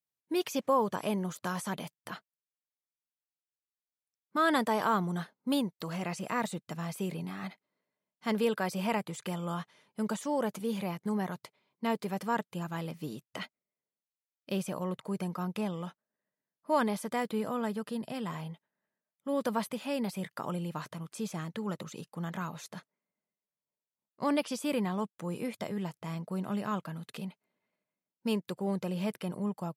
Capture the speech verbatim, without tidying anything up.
Miksi pouta ennustaa sadetta? Maanantai-aamuna Minttu heräsi ärsyttävään sirinään. Hän vilkaisi herätyskelloa, jonka suuret vihreät numerot näyttivät varttia vaille viittä. Ei se ollut kuitenkaan kello. Huoneessa täytyi olla jokin eläin. Luultavasti heinäsirkka oli livahtanut sisään tuuletusikkunan raosta. Onneksi sirinä loppui yhtä yllättäen kuin oli alkanutkin. Minttu kuunteli hetken ulkoa